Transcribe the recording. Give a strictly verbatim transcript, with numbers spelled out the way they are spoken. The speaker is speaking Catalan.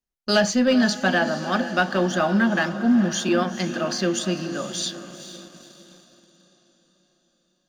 La seva inesperada mort va causar una gran commoció entre els seus seguidors.